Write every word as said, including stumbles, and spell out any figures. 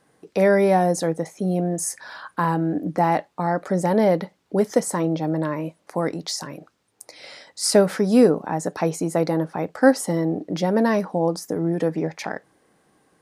areas or the themes um, that are presented with the sign Gemini for each sign. So for you, as a Pisces identified person, Gemini holds the root of your chart.